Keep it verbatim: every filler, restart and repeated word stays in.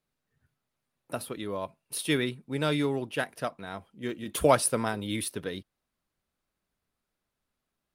That's what you are. Stewie, we know you're all jacked up now. You're, you're twice the man you used to be.